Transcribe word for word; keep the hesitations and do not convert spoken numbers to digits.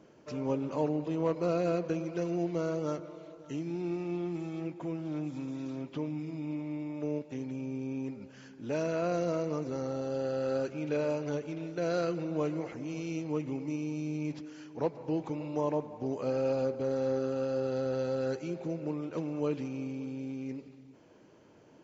والأرض وما بينهما إن كنتم موقنين لا إله إلا هو يحيي ويميت ربكم ورب آبائكم الأولين